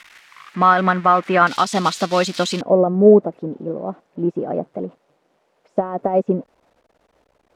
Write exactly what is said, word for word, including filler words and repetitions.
Maailmanvaltiaan asemasta voisi tosin olla muutakin iloa, Lisi ajatteli. Säätäisin